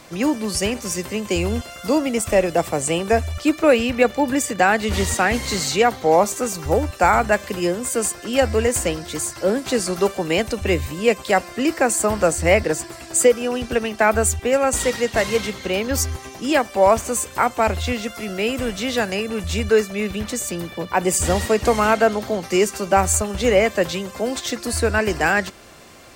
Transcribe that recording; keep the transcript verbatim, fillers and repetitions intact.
mil duzentos e trinta e um do Ministério da Fazenda, que proíbe a publicidade de sites de apostas voltada a crianças e adolescentes. Antes, o documento previa que a aplicação das regras seriam implementadas pela Secretaria de Prêmios e Apostas a partir de primeiro de janeiro de dois mil e vinte e cinco. A decisão foi tomada no contexto da ação direta de inconstitucionalidade